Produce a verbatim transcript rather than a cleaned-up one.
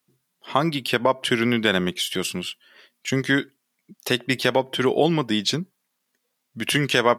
hangi kebap türünü denemek istiyorsunuz? Çünkü tek bir kebap türü olmadığı için bütün kebap